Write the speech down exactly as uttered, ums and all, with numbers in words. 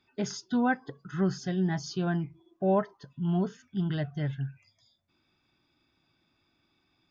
Stuart Russell nació en Portsmouth, Inglaterra.